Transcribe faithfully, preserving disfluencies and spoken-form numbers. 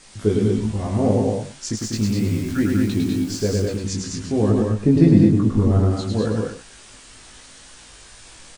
Further, Rameau, sixteen eighty-three to seventeen sixty-four, continued Couperin's work.